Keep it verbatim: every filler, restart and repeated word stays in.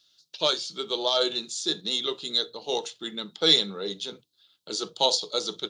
closer to the lode in Sydney, looking at the Hawkesbury Nepean region as a possible as a